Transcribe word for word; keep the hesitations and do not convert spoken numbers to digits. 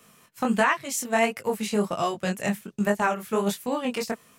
Vandaag is de wijk officieel geopend en wethouder Floris Voorink is daar